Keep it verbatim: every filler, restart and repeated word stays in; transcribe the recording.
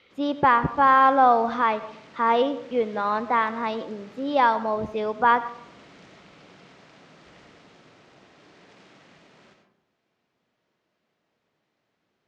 知白花路係喺元朗，但係唔知有冇小巴。